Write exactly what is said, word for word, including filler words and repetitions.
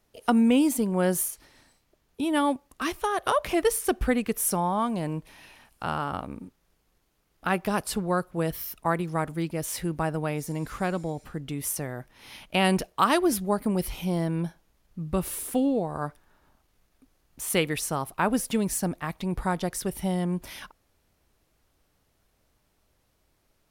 amazing was, you know, I thought, okay, this is a pretty good song. And um, I got to work with Artie Rodriguez, who, by the way, is an incredible producer. And I was working with him before Save Yourself. I was doing some acting projects with him.